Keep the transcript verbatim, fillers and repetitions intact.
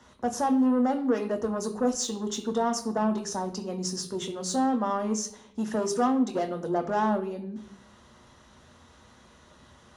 But suddenly remembering that there was a question which he could ask without exciting any suspicion or surmise, he faced round again on the librarian.